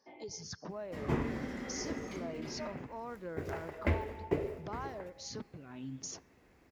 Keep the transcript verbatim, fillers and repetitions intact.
is square. Supplies of order are called bar supplines.